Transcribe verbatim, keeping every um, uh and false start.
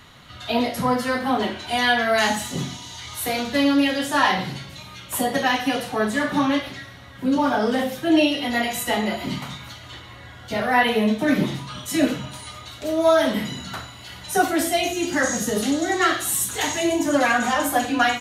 Aim it towards your opponent and rest. Same thing on the other side. Set the back heel towards your opponent. We want to lift the knee and then extend it. Get ready in three, two, one. So for safety purposes, when we're not stepping into the roundhouse like you might